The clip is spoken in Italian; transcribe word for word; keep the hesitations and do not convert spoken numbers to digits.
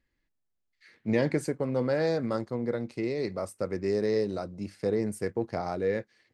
Neanche secondo me manca un granché e basta vedere la differenza epocale